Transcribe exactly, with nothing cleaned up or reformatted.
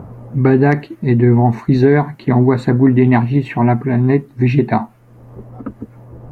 Baddak est devant Freezer qui envoie sa boule d'énergie sur la planète Vegeta.